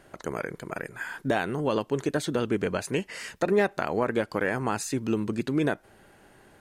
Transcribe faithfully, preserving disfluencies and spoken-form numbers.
kemarin-kemarin. Dan walaupun kita sudah lebih bebas nih, ternyata warga Korea masih belum begitu minat